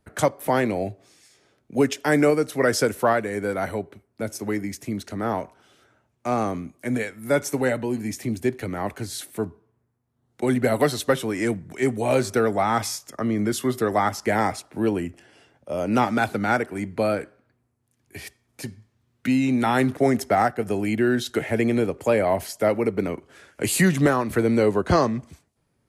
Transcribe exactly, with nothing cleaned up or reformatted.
cup final, which I know that's what I said Friday, that I hope that's the way these teams come out. Um, and they, that's the way I believe these teams did come out, because for Olympiacos especially, it it was their last, I mean, this was their last gasp, really. Uh, not mathematically, but to be nine points back of the leaders heading into the playoffs, that would have been a, a huge mountain for them to overcome.